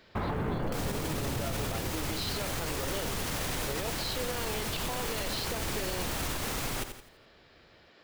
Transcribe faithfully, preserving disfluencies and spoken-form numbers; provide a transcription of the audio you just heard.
문답을 만들기 시작한 거는 개혁신앙이 처음에 시작되는